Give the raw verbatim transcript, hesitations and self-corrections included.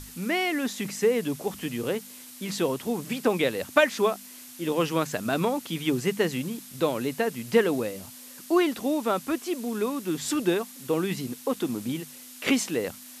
Mais le succès est de courte durée, il se retrouve vite en galère. Pas le choix, il rejoint sa maman qui vit aux États-Unis dans l'état du Delaware, où il trouve un petit boulot de soudeur dans l'usine automobile Chrysler.